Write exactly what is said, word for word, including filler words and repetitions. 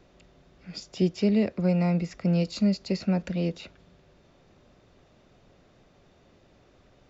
мстители война бесконечности смотреть